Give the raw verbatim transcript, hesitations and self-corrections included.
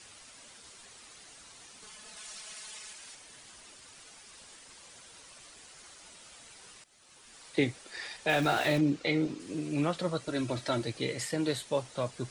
Sì, eh, ma è, è un altro fattore importante che essendo esposto a più